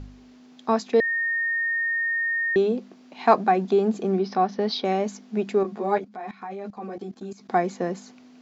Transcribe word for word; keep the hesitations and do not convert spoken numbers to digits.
Australia helped by gains in resources shares which were buoyed by higher commodities prices